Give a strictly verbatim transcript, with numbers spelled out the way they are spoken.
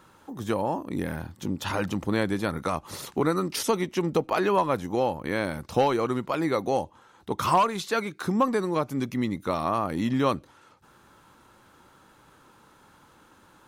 그죠? 예, 좀 잘 좀 보내야 되지 않을까. 올해는 추석이 좀 더 빨리 와가지고, 예, 더 여름이 빨리 가고, 또 가을이 시작이 금방 되는 것 같은 느낌이니까, 일 년.